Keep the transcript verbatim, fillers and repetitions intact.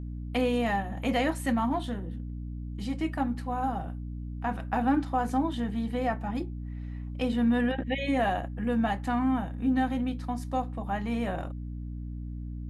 Et heu et d'ailleurs, c'est marrant, je j'étais comme toi, heu, à v à vingt-trois ans, je vivais à Paris et je me levais, heu, le matin, heu, une heure et demie de transport pour aller, heu